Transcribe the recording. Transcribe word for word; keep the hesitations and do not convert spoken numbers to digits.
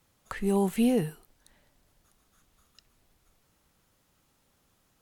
your view.